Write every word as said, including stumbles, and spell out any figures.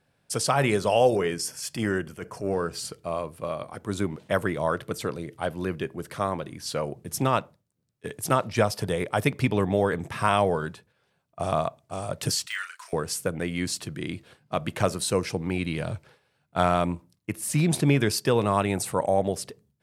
Society has always steered the course of, uh, I presume, every art, but certainly I've lived it with comedy. So it's not it's not just today. I think people are more empowered uh, uh, to steer the course than they used to be uh, because of social media. Um, it seems to me there's still an audience for almost